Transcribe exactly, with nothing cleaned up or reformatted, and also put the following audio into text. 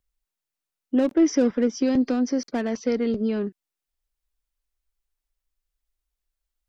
López se ofreció entonces para hacer el guion.